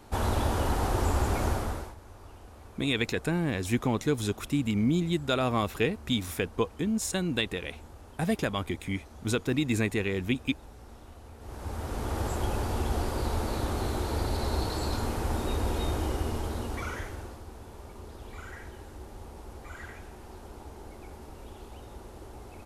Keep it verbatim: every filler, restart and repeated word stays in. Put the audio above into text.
Mais avec le temps, ce vieux compte-là vous a coûté des milliers de dollars en frais, puis vous ne faites pas une scène d'intérêt. Avec la Banque Q, vous obtenez des intérêts élevés et...